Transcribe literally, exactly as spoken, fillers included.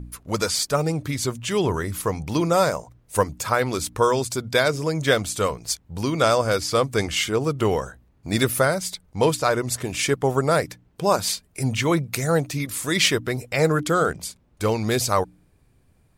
with a stunning piece of jewelry from Blue Nile. From timeless pearls to dazzling gemstones, Blue Nile has something she'll adore. Need it fast? Most items can ship overnight. Plus, enjoy guaranteed free shipping and returns. Don't miss our